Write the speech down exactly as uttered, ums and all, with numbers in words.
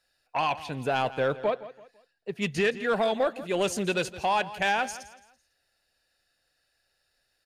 options out there. But if you did your homework, if you listened to this podcast,